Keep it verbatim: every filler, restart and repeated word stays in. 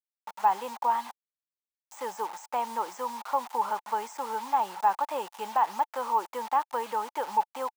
và liên quan. Sử dụng spam nội dung không phù hợp với xu hướng này và có thể khiến bạn mất cơ hội tương tác với đối tượng mục tiêu